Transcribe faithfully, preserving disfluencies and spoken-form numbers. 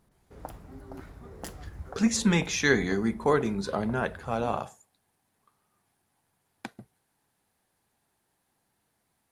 Please make sure your recordings are not cut off.